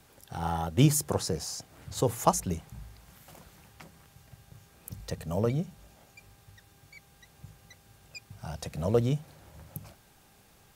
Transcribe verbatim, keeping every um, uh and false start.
uh, this process. So firstly, technology, uh, technology,